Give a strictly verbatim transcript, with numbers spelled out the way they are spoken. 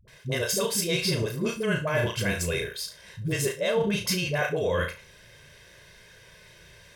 in association with Lutheran Bible Translators. Visit L B T dot org